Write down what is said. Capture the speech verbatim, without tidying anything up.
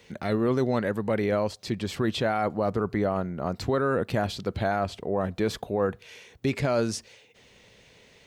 I really want everybody else to just reach out, whether it be on, on Twitter, A Cast of the Past, or on Discord, because